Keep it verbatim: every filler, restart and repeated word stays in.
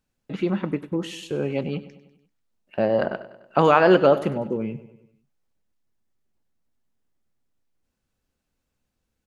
اللي فيه ما حبيتهوش آه، يعني آه، او على الاقل جربت الموضوع يعني.